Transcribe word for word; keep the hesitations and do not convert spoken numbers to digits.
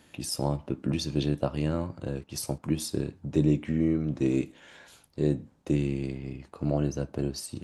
qui sont un peu plus végétariens, euh, qui sont plus euh, des légumes, des, et des, comment on les appelle aussi?